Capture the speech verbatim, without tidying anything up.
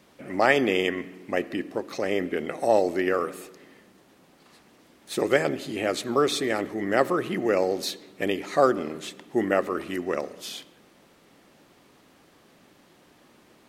my name might be proclaimed in all the earth. So then he has mercy on whomever he wills, and he hardens whomever he wills.